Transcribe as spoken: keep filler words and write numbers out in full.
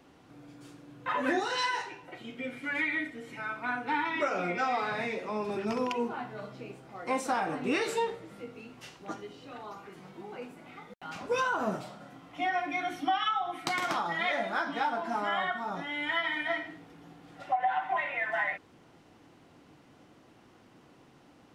What? Keep it fresh, that's how I like Bro, it. no, I ain't on the new Inside Edition? Mississippi wanted to show off his voice. Bruh! Can I get a small fry? Oh, man, I gotta call Pop. Well, I'll play it right.